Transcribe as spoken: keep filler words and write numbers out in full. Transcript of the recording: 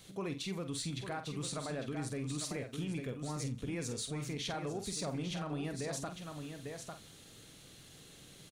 Coletiva do Sindicato dos Trabalhadores da Indústria Química com as empresas foi fechada oficialmente na manhã desta